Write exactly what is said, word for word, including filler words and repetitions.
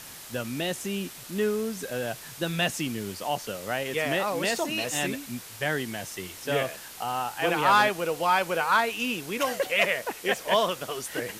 the messy news, uh, the messy news also, right? It's yeah, me oh, messy, so messy and very messy. So, yeah. uh, with an I, with a Y, with an I E, we don't care. It's all of those things.